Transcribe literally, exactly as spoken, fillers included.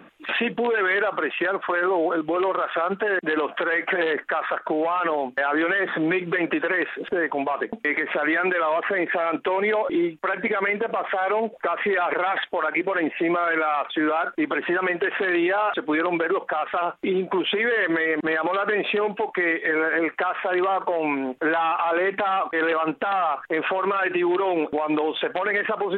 Sí pude ver, apreciar, fue lo, el vuelo rasante de los tres eh, cazas cubanos, aviones MiG veintitrés de combate, eh, que salían de la base en San Antonio y prácticamente pasaron casi a ras por aquí, por encima de la ciudad, y precisamente ese día se pudieron ver los cazas. Inclusive me, me llamó la atención porque el, el caza iba con la aleta levantada en forma de tiburón. Cuando se pone en esa posición